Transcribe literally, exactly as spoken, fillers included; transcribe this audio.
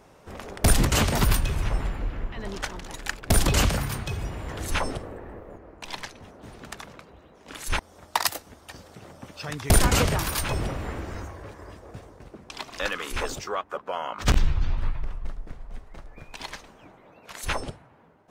Enemy contact. Changing. Enemy has dropped the bomb.